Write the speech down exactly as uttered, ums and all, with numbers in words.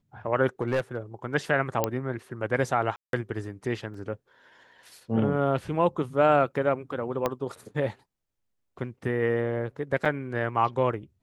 حوار الكليه في ما كناش فعلا متعودين من- في المدارس على حوار البرزنتيشنز ده. امم. آه، في موقف بقى كده ممكن اقوله برضو. كنت ده كان مع جاري.